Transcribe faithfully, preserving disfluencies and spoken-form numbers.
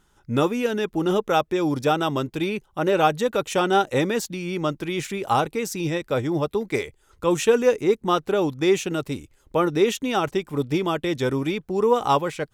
નવી અને પુનઃપ્રાપ્ય ઊર્જાના મંત્રી અને રાજ્યકક્ષાના એમએસડીઇ મંત્રી શ્રી આર કે સિંહે કહ્યું હતું કે, કૌશલ્ય એક માત્ર ઉદ્દેશ નથી, પણ દેશની આર્થિક વૃદ્ધિ માટે જરૂરી પૂર્વઆવશ્યકતા